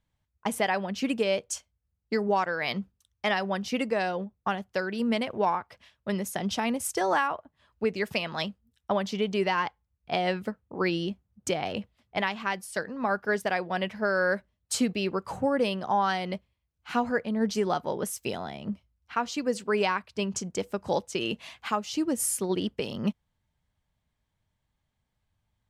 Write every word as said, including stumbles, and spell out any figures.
I said, I want you to get your water in, and I want you to go on a thirty minute walk when the sunshine is still out with your family. I want you to do that every day. And I had certain markers that I wanted her to be recording on how her energy level was feeling, how she was reacting to difficulty, how she was sleeping.